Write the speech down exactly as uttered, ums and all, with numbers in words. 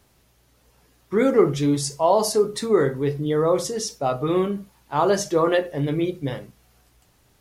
Brutal Juice also toured with Neurosis, Baboon, Alice Donut and the Meatmen.